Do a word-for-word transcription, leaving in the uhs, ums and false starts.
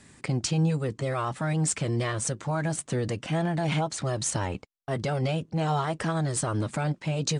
continue with their offerings can now support us through the Canada Helps website. A Donate Now icon is on the front page of